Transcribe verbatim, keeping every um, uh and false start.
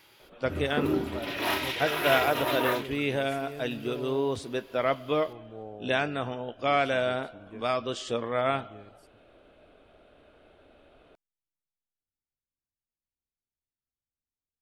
متكئا حتى أدخلوا فيها الجلوس بالتربع، لأنه قال بعض الشراح